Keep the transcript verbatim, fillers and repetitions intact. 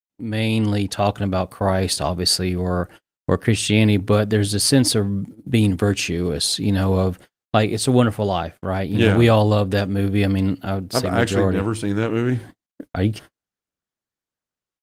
mainly talking about Christ, obviously, or or Christianity, but there's a sense of being virtuous, you know, of like It's a Wonderful Life, right? You know, we Yeah. all love that movie. I mean, I would I've say actually majority. never seen that movie. Are you